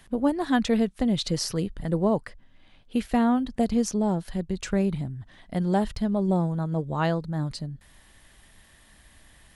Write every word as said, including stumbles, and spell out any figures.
But when the hunter had finished his sleep and awoke, he found that his love had betrayed him and left him alone on the wild mountain.